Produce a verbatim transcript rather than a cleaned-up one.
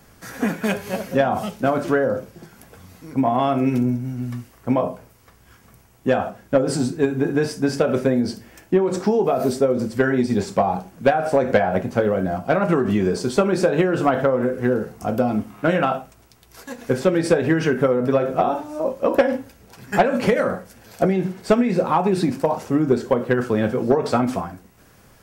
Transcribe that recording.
Yeah, now it's rare. Come on, come up. Yeah, no, this is this this type of thing is. You know what's cool about this though is it's very easy to spot. That's like bad. I can tell you right now. I don't have to review this. If somebody said, "Here's my code," here I've done. No, you're not. If somebody said, "Here's your code," I'd be like, "Oh, okay." I don't care. I mean, somebody's obviously thought through this quite carefully, and if it works, I'm fine.